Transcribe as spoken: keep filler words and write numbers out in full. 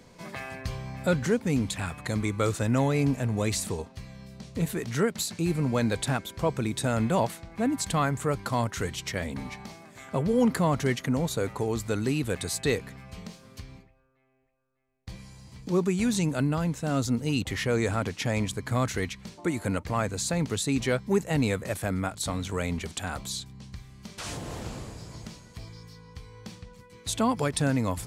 A dripping tap can be both annoying and wasteful. If it drips even when the tap's properly turned off, then it's time for a cartridge change. A worn cartridge can also cause the lever to stick. We'll be using a nine thousand E to show you how to change the cartridge, but you can apply the same procedure with any of F M Matson's range of taps. Start by turning off